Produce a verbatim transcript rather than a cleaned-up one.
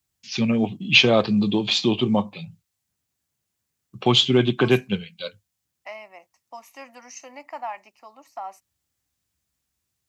sonra iş hayatında da ofiste oturmaktan. Postüre dikkat etmemekten. Evet, postür duruşu ne kadar dik olursa aslında